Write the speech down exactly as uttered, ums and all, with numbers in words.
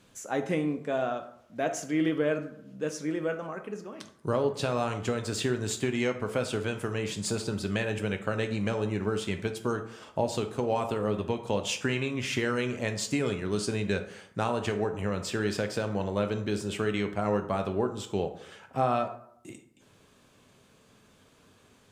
I think uh, that's really where that's really where the market is going. Rahul Talang joins us here in the studio, Professor of Information Systems and Management at Carnegie Mellon University in Pittsburgh, also co-author of the book called Streaming, Sharing, and Stealing. You're listening to Knowledge at Wharton here on Sirius X M one eleven, Business Radio powered by the Wharton School. Uh,